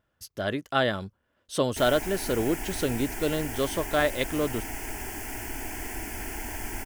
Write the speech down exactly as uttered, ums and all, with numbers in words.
विस्तारीत आयाम, संवसारांतले सर्वोच्च संगीत कलेंत जसो काय एकलो दुस